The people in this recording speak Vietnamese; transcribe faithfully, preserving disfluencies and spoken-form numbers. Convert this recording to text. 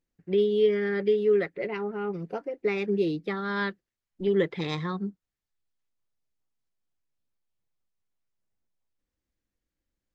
đi đi du lịch ở đâu không? Có cái plan gì cho du lịch hè không?